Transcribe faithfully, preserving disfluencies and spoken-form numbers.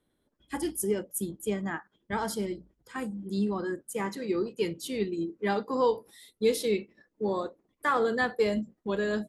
它就只有几间啊，然后而且它离我的家就有一点距离，然后过后也许我到了那边，我的